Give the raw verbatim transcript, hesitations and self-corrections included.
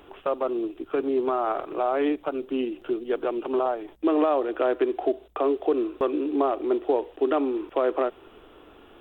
สถาบันที่เคยมีมาหลายพันปีถูกเหยียบย่ำทำลายเมืองลาวได้กลายเป็นคุกขังคนส่วนมากมันพวกผู้นำฝ่ายพระ